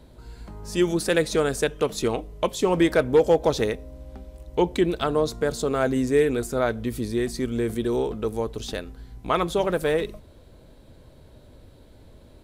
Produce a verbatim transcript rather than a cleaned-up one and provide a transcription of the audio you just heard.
Si vous sélectionnez cette option, option bi kat boko coché, aucune annonce personnalisée ne sera diffusée sur les vidéos de votre chaîne. Manam soko défé